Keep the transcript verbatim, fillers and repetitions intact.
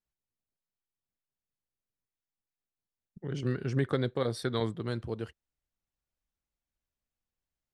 Oui, je me je m'y connais pas assez dans ce domaine pour dire